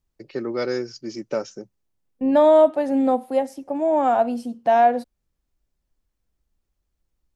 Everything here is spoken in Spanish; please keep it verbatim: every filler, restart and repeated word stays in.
¿Qué lugares visitaste? No, pues no fui así como a visitar.